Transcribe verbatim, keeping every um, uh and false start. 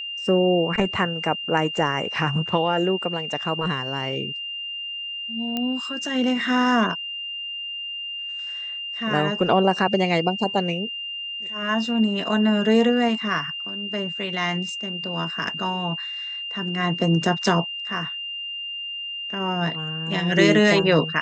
สู้ให้ทันกับรายจ่ายค่ะเพราะว่าลูกกำลังจะเข้ามหาลัยโอ้เข้าใจเลยค่ะค่ะแล้วคุณอ้นล่ะคะเป็นยังไงบ้างคะตอนนี้ค่ะช่วงนี้อ้นเรื่อยๆค่ะอ้นเป็นฟรีแลนซ์เต็มตัวค่ะก็ทำงานเป็นจ็อบๆค่ะก็อ่ายังดีเรื่อยจังๆอยู่ค่ะ